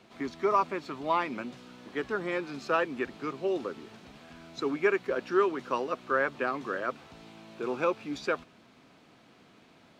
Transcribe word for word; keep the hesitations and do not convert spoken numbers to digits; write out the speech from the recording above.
Because good offensive linemen will get their hands inside and get a good hold of you. So we get a, a drill we call up grab, down grab, that'll help you separate